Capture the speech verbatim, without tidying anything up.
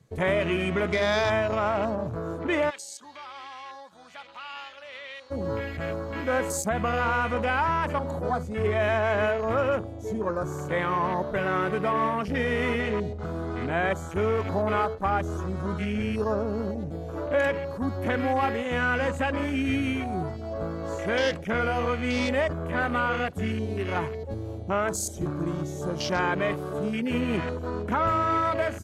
Terrible guerre, bien souvent vous a parlé de ces braves gars en croisière sur l'océan plein de dangers. Mais ce qu'on n'a pas su vous dire, écoutez-moi bien les amis, c'est que leur vie n'est qu'un martyre, un supplice jamais fini. Quand